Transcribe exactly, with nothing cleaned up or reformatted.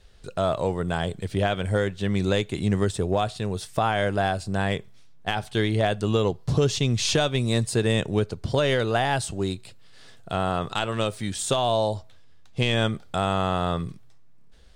uh, overnight. If you haven't heard, Jimmy Lake at University of Washington was fired last night after he had the little pushing, shoving incident with the player last week. Um, I don't know if you saw him. Um,